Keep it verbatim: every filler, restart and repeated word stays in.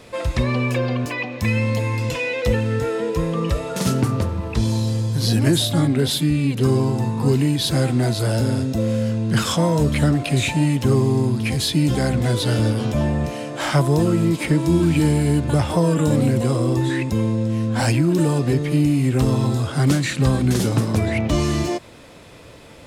زمستان رسید و گلی سر نزد، به خاکم کشید و کسی در نزد. هوایی که بوی بهارانه داشت، هیولا به پیراهنش لانه داشت.